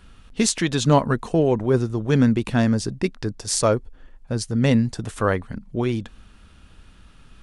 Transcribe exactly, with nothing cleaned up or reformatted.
History does not record whether the women became as addicted to soap as the men to the fragrant weed.